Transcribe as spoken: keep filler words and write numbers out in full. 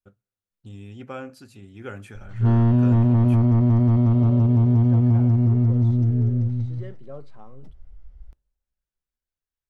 你一般自己一个人去还是跟朋友去？要看，如果是时间比较长，